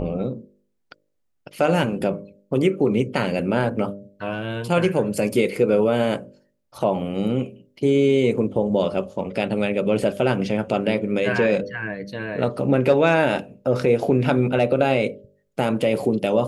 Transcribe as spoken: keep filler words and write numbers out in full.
ฝรั่งกับคนญี่ปุ่นนี่ต่างกันมากเนาะอ่เท่าที่ผามสังเกตคือแบบว่าของที่คุณพงษ์บอกครับของการทำงานกับบริษัทฝรั่งใช่ไหมครับตอนแรกเป็นแมเนใช่เจอร์ใช่ใช่แล้วก็มันก็ว่าโอเคคุณทำอะไรก็ได้ตามใจคุณแต่ว่า